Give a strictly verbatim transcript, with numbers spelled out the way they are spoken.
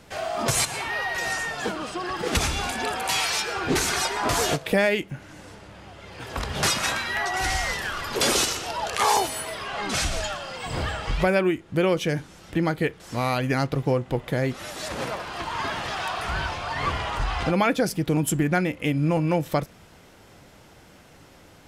Ok. Vai da lui, veloce. Prima che... Ah, gli dà un altro colpo, ok. Meno male c'è scritto non subire danni e non, non far...